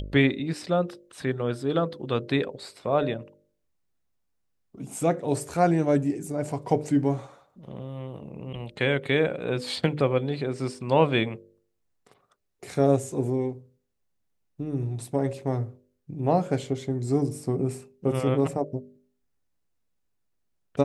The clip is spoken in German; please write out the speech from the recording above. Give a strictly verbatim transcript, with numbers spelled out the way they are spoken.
B. Island, C. Neuseeland oder D. Australien? Ich sag Australien, weil die sind einfach kopfüber. Mm, Okay, okay, es stimmt aber nicht, es ist Norwegen. Krass, also, hm, muss man eigentlich mal nachrecherchieren, wieso das so ist. Weil ich Mhm. sowas habe.